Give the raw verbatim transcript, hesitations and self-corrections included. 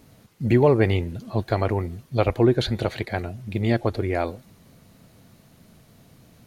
Viu al Benín, el Camerun, la República Centreafricana, Guinea Equatorial.